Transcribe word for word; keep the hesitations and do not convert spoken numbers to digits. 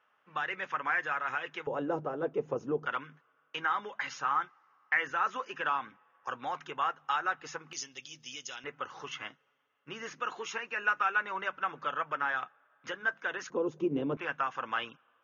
बारे में फरमाया जा रहा है कि वो अल्लाह ताला के फजलो करम, इनाम व एहसान, एजाज व इकराम और मौत के बाद आला किस्म की जिंदगी दिए जाने पर खुश हैं। नीज इस पर खुश हैं कि अल्लाह ताला ने उन्हें अपना मुकर्रब बनाया, जन्नत का रिस्क और उसकी नेमतें अता फरमाई।